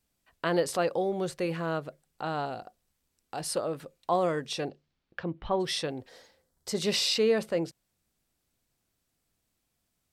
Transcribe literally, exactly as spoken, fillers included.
And it's like almost they have a, a sort of urge and compulsion to just share things.